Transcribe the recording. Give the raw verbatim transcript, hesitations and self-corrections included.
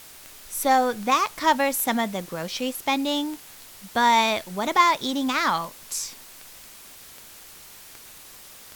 So that covers some of the grocery spending, but what about eating out?